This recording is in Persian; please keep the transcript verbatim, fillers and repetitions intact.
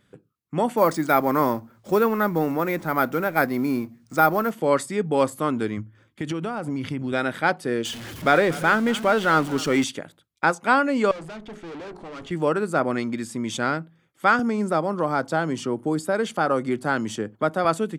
ما فارسی زبانا خودمونم به عنوان یه تمدن قدیمی زبان فارسی باستان داریم که جدا از میخی بودن خطش برای فهمش باید رمزگشاییش کرد. از قرن یازده که فعلای کمکی وارد زبان انگلیسی میشن، فهم این زبان راحت‌تر میشه و پشت سرش فراگیرتر میشه و توسط